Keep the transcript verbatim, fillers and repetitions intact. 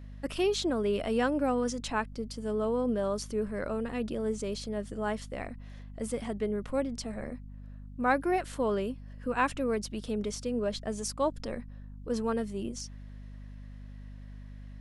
Occasionally, a young girl was attracted to the Lowell Mills through her own idealization of the life there, as it had been reported to her. Margaret Foley, who afterwards became distinguished as a sculptor, was one of these.